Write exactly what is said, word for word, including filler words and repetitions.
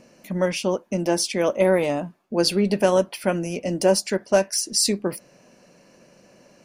Commercial industrial area was redeveloped from the Industriplex Superfund.